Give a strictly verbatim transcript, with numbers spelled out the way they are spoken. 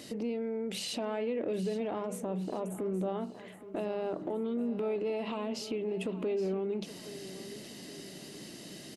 Sevdiğim şair Özdemir Asaf aslında. Ee, onun böyle her şiirine çok bayılıyorum. Onun